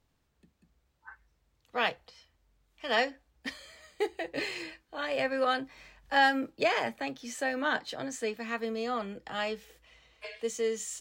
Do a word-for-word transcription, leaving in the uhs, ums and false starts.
Right. Hello. Hi, everyone. Um, yeah, thank you so much, honestly, for having me on. I've, this is